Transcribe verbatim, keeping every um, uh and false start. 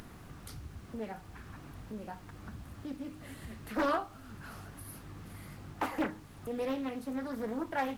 Mira, mira. तो ये मेरा इन्वेंशन है, तो जरूर ट्राई